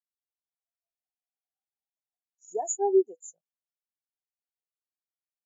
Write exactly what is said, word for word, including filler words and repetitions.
Ясно видится?